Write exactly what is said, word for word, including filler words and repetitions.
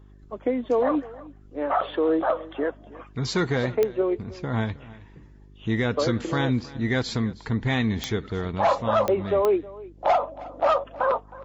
Okay, Zoe. Yeah, sorry, Jeff. That's okay. Okay, Zoe. That's all right. You got sorry, some friends. You got some companionship there. That's fine. Hey, Zoe.